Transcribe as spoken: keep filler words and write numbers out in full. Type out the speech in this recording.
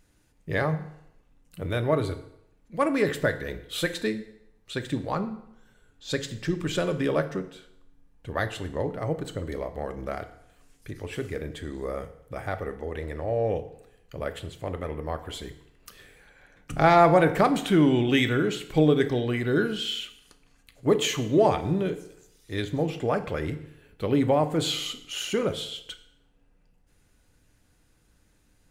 Yeah? And then what is it? What are we expecting? sixty? sixty-one? sixty-two percent of the electorate to actually vote? I hope it's going to be a lot more than that. People should get into uh, the habit of voting in all elections, fundamental democracy. Uh, when it comes to leaders, political leaders, which one is most likely to leave office soonest?